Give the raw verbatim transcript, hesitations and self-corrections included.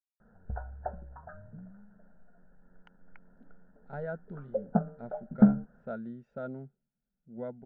Ayatuli afuka sali sanu gua